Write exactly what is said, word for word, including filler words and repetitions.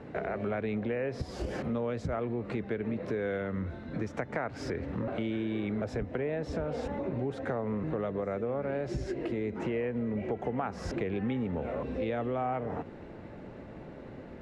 Hablar inglés no es algo que permite destacarse y las empresas buscan colaboradores que tienen un poco más que el mínimo y hablar